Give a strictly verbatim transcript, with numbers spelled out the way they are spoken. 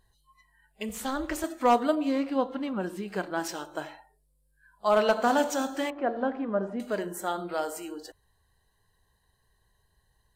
इंसान के साथ प्रॉब्लम यह है कि वो अपनी मर्जी करना चाहता है और अल्लाह ताला चाहते हैं कि अल्लाह की मर्जी पर इंसान राजी हो जाए।